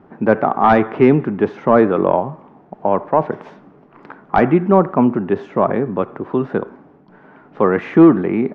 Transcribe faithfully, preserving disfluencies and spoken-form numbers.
that I came to destroy the law or prophets. I did not come to destroy, but to fulfill. For assuredly